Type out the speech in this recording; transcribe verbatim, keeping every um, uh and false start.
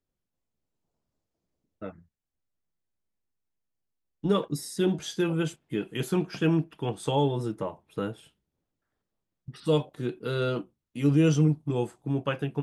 Tá. Não, sempre esteve desde pequeno. Eu sempre gostei muito de consolas e tal, percebes? Só que eh, eu desde muito novo, como o meu pai tem